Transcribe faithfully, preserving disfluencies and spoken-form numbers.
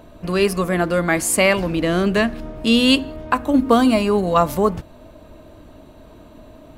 do ex-governador Marcelo Miranda, e acompanha aí o avô